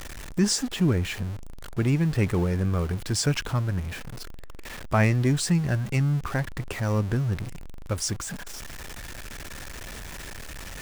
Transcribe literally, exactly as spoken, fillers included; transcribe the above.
This situation would even take away the motive to such combinations by inducing an impracticability of success.